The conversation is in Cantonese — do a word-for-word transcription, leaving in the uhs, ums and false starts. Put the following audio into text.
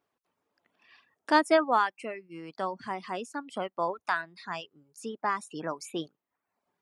家姐話聚魚道係喺深水埗但係唔知巴士路線